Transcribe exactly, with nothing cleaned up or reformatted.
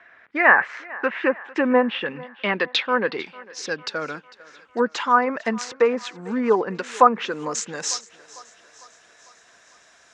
Yes, the fifth dimension and eternity, said Toda, where time and space reel into functionlessness.